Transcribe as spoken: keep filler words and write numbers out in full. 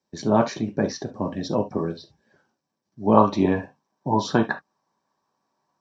is largely based upon his operas. Waldier also